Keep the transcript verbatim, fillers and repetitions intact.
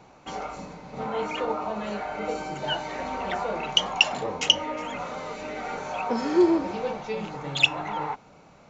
He wouldn't choose to be like that.